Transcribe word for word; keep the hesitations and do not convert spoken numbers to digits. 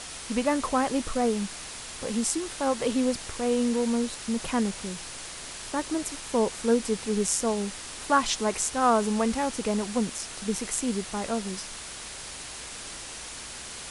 He began quietly praying, but he soon felt that he was praying almost mechanically. Fragments of thought floated through his soul, flashed like stars and went out again at once to be succeeded by others.